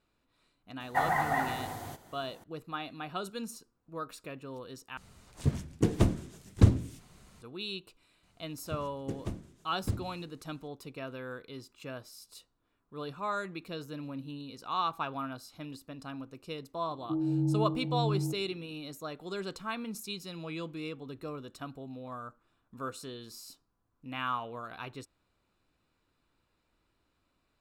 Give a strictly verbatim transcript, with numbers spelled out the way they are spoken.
and I love doing it. But with my, my husband's work schedule is a week, and so us going to the temple together is just really hard, because then when he is off, I want us him to spend time with the kids, blah, blah, blah. So what people always say to me is like, well, there's a time in season where you'll be able to go to the temple more versus now, where I just